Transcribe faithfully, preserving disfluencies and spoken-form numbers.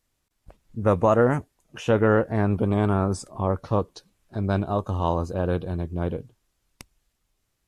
The butter, sugar and bananas are cooked and then alcohol is added and ignited.